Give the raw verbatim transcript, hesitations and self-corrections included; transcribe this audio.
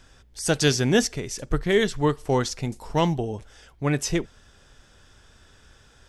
such as in this case, a precarious workforce can crumble when it's hit